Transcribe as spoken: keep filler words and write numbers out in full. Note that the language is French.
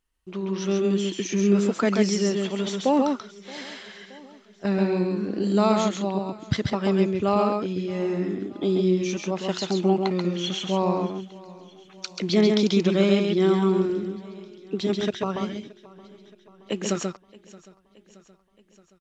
d'où je me, je me focalise sur le sport. Euh, là, je dois préparer mes plats et, euh, et je dois faire semblant que ce soit bien équilibré, bien, bien préparé. Exact.